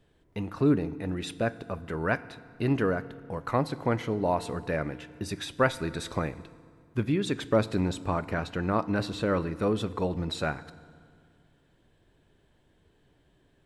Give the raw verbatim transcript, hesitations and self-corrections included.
including in respect of direct, indirect, or consequential loss or damage, is expressly disclaimed. The views expressed in this podcast are not necessarily those of Goldman Sachs.